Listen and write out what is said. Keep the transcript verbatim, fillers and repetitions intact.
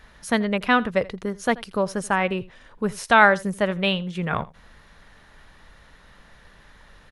Send an account of it to the Psychical Society with stars instead of names, you know.